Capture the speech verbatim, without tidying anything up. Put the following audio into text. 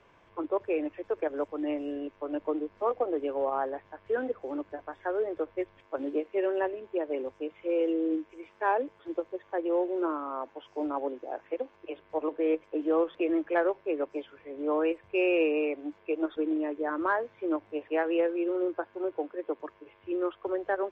contó que en efecto que habló con el con el conductor cuando llegó a la estación, dijo bueno, ¿qué ha pasado? Y entonces cuando ya hicieron la limpia de lo que es el cristal, pues entonces cayó una pues con una bolilla de acero. Y es por lo que ellos tienen claro que lo que sucedió es que, que no se venía ya mal, sino que sí había habido un impacto muy concreto, porque sí nos comentaron